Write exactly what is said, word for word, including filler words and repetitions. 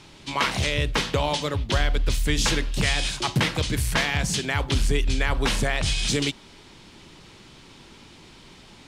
My head, the dog or the rabbit, the fish or the cat. I pick up it fast, and that was it, and that was that. Jimmy.